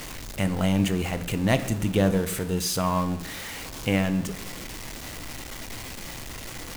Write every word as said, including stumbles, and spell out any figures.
and Landry had connected together for this song. And